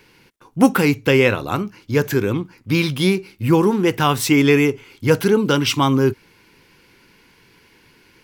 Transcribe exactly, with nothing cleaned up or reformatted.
Bu kayıtta yer alan yatırım, bilgi, yorum ve tavsiyeleri yatırım danışmanlığı